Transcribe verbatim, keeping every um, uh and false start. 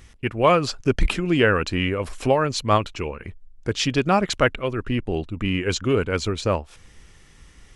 It was the peculiarity of Florence Mountjoy that she did not expect other people to be as good as herself.